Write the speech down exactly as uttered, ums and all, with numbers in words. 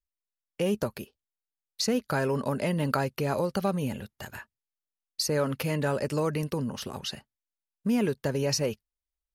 Ei toki. Seikkailun on ennen kaikkea oltava miellyttävä. Se on Kendall et Lordin tunnuslause. Miellyttäviä seikkoja.